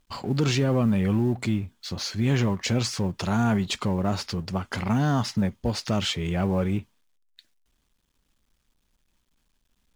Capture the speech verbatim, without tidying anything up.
udržiavanej lúky so sviežou čerstvou trávičkou rastú dva krásne postaršie javory,